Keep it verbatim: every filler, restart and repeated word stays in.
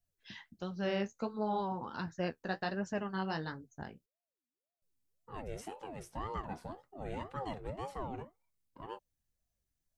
Entonces, como hacer, tratar de hacer una balanza ahí. Oye, sí, tienes toda la razón. Voy a ponerme en eso ahora.